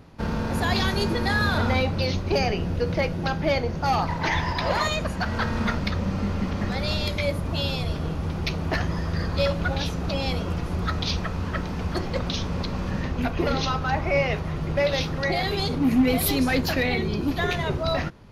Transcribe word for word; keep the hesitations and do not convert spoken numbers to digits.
That's all y'all need to know. My name is Teddy. So take my panties off. What? My name is Penny. Jake wants panties. I put them on my head. You made that grin. Let me see my tranny.